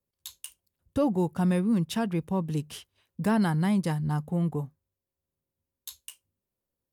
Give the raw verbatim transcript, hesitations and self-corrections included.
Togo, Cameroon, Chad Republic, Ghana, Niger na Congo.